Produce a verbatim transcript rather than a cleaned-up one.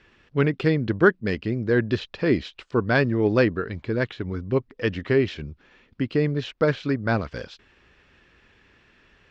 When it came to brickmaking, their distaste for manual labor in connection with book education became especially manifest.